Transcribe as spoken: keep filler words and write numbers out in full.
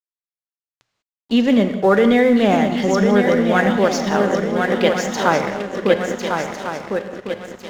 Even an ordinary man has more than one horsepower who gets tired, quits tired, quits tired.